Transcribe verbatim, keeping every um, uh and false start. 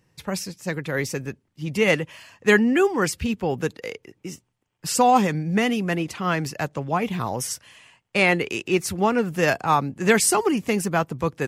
press secretary said that he did. There are numerous people that saw him many, many times at the White House. And it's one of the um, – there are so many things about the book that